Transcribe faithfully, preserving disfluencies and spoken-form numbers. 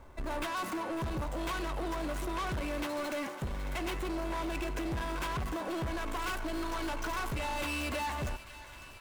Garage, my own, my own, I own the phone, you know that. Anything I want me get in now, my own, a boss, my own, a cough, yeah, I eat that.